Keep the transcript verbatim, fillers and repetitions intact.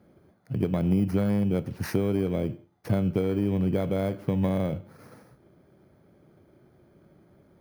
I get my knee drained at the facility at like ten thirty when we got back from uh,